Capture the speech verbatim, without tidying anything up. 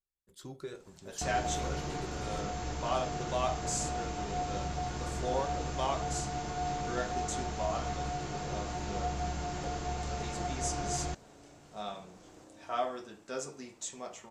Zuge attaching the, the bottom of the box, or the, the, the floor of the box, directly to the bottom of, of, the, of these pieces. Um, however, that doesn't leave too much